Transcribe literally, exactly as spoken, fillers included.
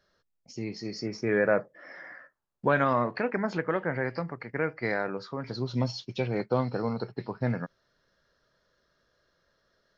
Sí, sí, sí, sí, verdad. Bueno, creo que más le colocan reggaetón porque creo que a los jóvenes les gusta más escuchar reggaetón que algún otro tipo de género.